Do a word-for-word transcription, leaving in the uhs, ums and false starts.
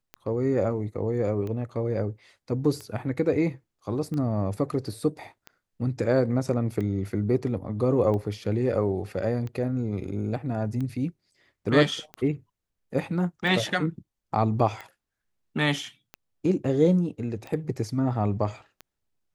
قوية أوي، قوية أوي، أغنية قوية أوي. طب بُص، إحنا كده إيه، خلّصنا فقرة الصبح وأنت قاعد مثلًا في ال في البيت اللي مأجّره أو في الشاليه أو في أيًا كان اللي إحنا قاعدين فيه. دلوقتي ماشي. بقى إيه، إحنا ماشي كمل. رايحين على البحر. ماشي. إيه الأغاني اللي تحب تسمعها على البحر؟